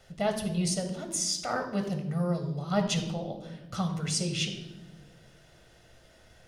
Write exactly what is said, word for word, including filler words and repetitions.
But that's when you said, let's start with a neurological conversation.